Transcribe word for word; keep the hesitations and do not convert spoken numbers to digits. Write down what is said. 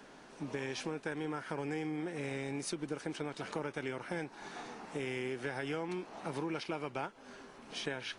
בשמונת הימים האחרונים ניסו בדרכים שונות לחקור את אליאור חן, והיום עברו לשלב הבא,